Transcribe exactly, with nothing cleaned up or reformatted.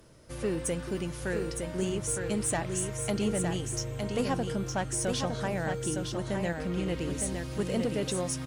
Foods including fruit, leaves, insects, and even meat. They have a complex social hierarchy within their communities, with individuals